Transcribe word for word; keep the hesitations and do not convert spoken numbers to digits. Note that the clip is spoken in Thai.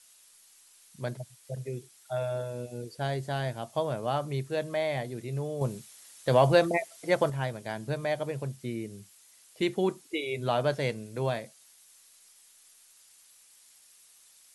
มัน มันอยู่ เออ ใช่ ๆ ครับ เพราะเหมือนว่ามีเพื่อนแม่อะอยู่ที่นู่น แต่ว่าเพื่อนแม่ไม่ใช่คนไทยเหมือนกัน เพื่อนแม่ก็เป็นคนจีน ที่พูดจีน ร้อยเปอร์เซ็นต์ ด้วย